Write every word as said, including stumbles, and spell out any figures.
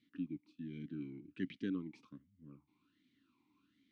Puis de petits de capitaine en extra. Voilà.